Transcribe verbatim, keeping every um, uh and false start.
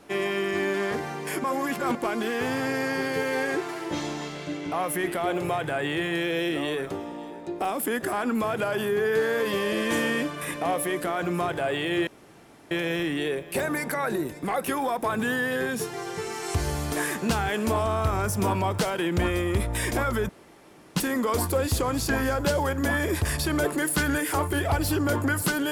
My wish company, African mother, yeah, African mother, yeah, African mother, yeah, yeah. Chemically, mark you up on this. Nine months, mama carry me. Everything goes station, she are there with me. She make me feel happy and she make me feel